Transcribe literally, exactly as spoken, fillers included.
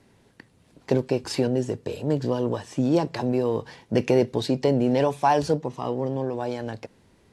creo que acciones de Pemex o algo así, a cambio de que depositen dinero falso. Por favor, no lo vayan a...